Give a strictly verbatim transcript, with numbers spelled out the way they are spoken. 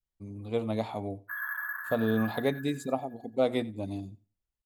من غير نجاح ابوه. فالحاجات دي صراحة بحبها جدا يعني.